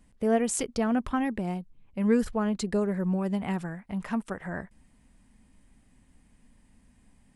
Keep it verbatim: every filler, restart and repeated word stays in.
They let her sit down upon her bed, and Ruth wanted to go to her more than ever and comfort her.